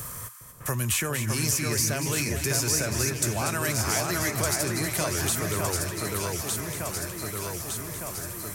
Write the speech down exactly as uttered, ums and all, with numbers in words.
From ensuring easy assembly and disassembly to honoring highly requested new colors for the ropes.